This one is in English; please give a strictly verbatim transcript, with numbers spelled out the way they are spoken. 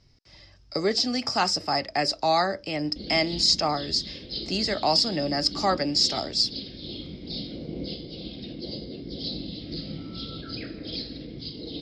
Originally classified as R and N stars, these are also known as carbon stars.